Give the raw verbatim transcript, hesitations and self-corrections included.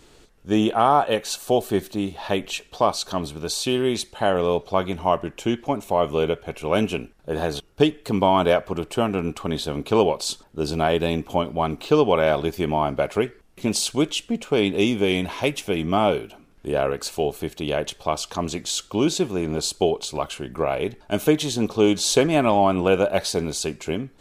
The R X four fifty H Plus comes with a series parallel plug-in hybrid two point five litre petrol engine. It has a peak combined output of two hundred twenty-seven kilowatts. There's an eighteen point one kilowatt hour lithium-ion battery. You can switch between E V and H V mode. The R X four fifty H Plus comes exclusively in the sports luxury grade, and features include semi-aniline leather accented seat trim,